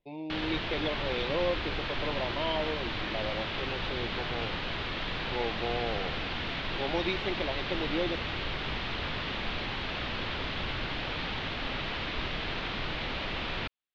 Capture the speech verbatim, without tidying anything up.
un misterio alrededor, que eso fue programado, y la verdad es que no sé cómo, cómo, cómo dicen que la gente murió. Yo,